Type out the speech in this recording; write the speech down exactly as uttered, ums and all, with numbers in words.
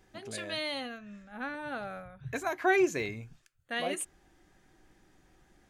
Benjamin! Oh. Isn't that crazy? That like, is.